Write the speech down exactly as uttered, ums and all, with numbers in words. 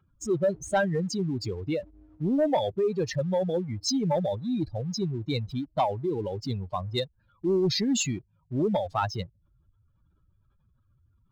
次分，三人进入酒店。吴某背着陈某某与季某某一同进入电梯，到六楼进入房间。五时许，吴某发现